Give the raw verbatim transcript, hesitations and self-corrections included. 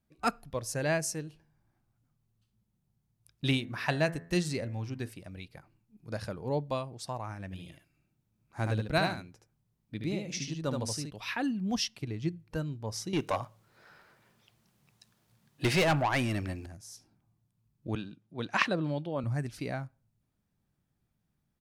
أكبر سلاسل لمحلات التجزئة الموجودة في أمريكا ودخل أوروبا وصار عالميا. هذا البراند ببيع شيء جدا بسيط وحل مشكلة جدا بسيطة لفئة معينة من الناس. والأحلى بالموضوع أنه هذه الفئة